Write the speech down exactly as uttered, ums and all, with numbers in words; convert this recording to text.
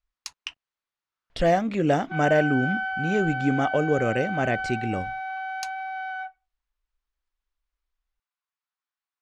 Triangular maralum nie wi gima oluorore maratiglo.